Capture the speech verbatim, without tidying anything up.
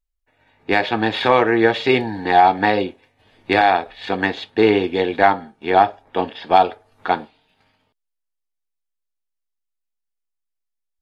ja som en sorg och sinne av mig, jag som en spegeldamm i aftons valkan.